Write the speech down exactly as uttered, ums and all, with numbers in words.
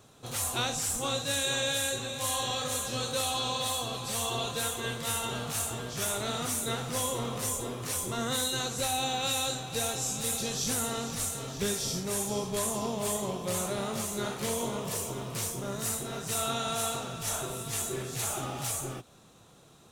از خودت ما رو جدا تا دم من جرم نکن، من ازت دست میکشم بشنو و باورم نکن، من ازت